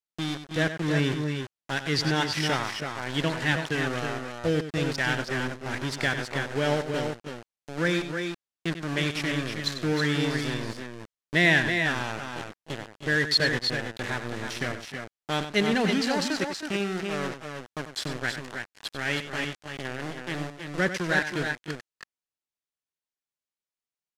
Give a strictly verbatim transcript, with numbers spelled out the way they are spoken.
he definitely uh, is not shy. Uh, you don't have to uh, hold things out of him. Uh, he's got he's got well, well great, great information and stories. And man, man, uh, you know, very excited to, to have him on the show. Um, and you know, he's also the king of, of some retro, right? Right? You know, and, and, and retroactive